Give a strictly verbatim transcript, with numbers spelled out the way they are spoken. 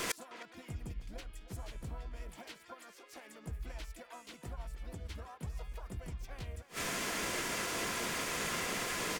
Så var delen glemt, så er det på med et halsbånd, og så tal med min flaske om mit glas blindet op, og så fuck hvad I taler.